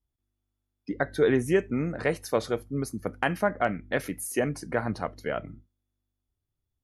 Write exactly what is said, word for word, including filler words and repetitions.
Die aktualisierten Rechtsvorschriften müssen von Anfang an effizient gehandhabt werden.